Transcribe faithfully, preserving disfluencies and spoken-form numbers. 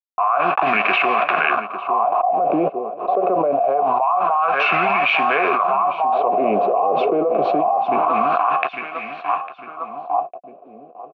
egen kommunikationskanal. Med det, så kan man have meget, meget tydelige signaler, som ens egen spiller kan se, men ingen andre spiller.